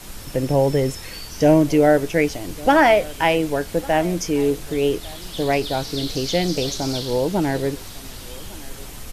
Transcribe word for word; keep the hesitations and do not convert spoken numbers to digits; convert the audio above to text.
been told is don't do arbitration. But I worked with them to create the right documentation based on the rules on arbitration.